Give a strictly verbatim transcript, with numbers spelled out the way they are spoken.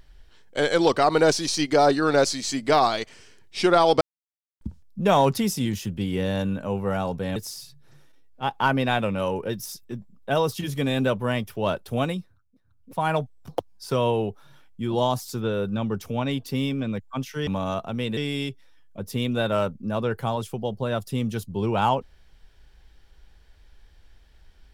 And, and look, I'm an S E C guy. You're an S E C guy. Should Alabama? No, T C U should be in over Alabama. It's, I, I mean, I don't know. It's it, L S U is going to end up ranked what, twenty final. So you lost to the number twenty team in the country. Uh, I mean, a, a team that uh, another college football playoff team just blew out.